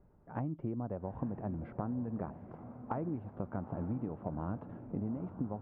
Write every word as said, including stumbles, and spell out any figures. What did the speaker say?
Ein Thema der Woche mit einem spannenden Gast. Eigentlich ist das Ganze ein Videoformat. In den nächsten Wochen